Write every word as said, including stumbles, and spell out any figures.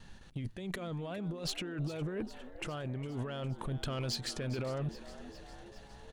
You think I'm line blustered levered, trying to move around Quintana's extended arm?